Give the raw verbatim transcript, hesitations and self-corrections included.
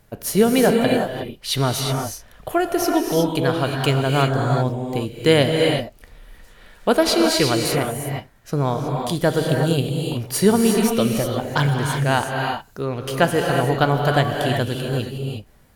強みだったりします。これってすごく大きな発見だなと思っていて、私自身はですね、その聞いたときに強みリストみたいなのがあるんですが、聞かせあの他の方に聞いたときに